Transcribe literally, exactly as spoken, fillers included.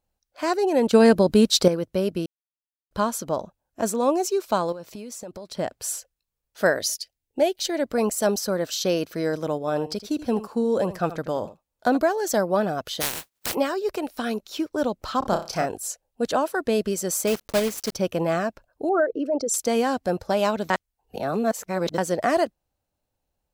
Having an enjoyable beach day with baby is possible as long as you follow a few simple tips. First, make sure to bring some sort of shade for your little one to keep him cool and comfortable. Umbrellas are one option, but now you can find cute little pop-up tents, which offer babies a safe place to take a nap or even to stay up and play out of that. As an added